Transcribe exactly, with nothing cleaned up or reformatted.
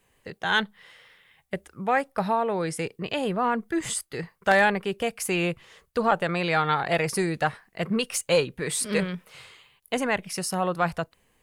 pystytään. Että vaikka haluisi, niin ei vaan pysty. Tai ainakin keksii tuhat ja miljoonaa eri syytä, että miksi ei pysty. Mm. Esimerkiksi jos sä haluat vaihtaa